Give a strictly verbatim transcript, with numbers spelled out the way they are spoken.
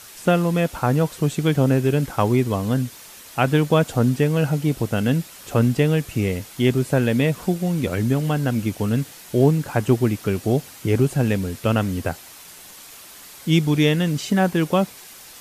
압살롬의 반역 소식을 전해들은 다윗 왕은 아들과 전쟁을 하기보다는 전쟁을 피해 예루살렘에 후궁 열 명만 남기고는 온 가족을 이끌고 예루살렘을 떠납니다. 이 무리에는 신하들과